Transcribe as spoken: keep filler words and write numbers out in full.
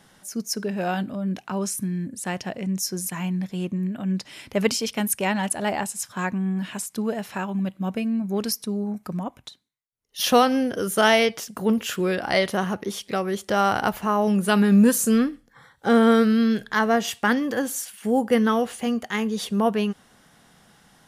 zuzugehören und Außenseiterin zu sein reden. Und da würde ich dich ganz gerne als allererstes fragen, hast du Erfahrungen mit Mobbing? Wurdest du gemobbt? Schon seit Grundschulalter habe ich, glaube ich, da Erfahrungen sammeln müssen. Ähm, aber spannend ist, wo genau fängt eigentlich Mobbing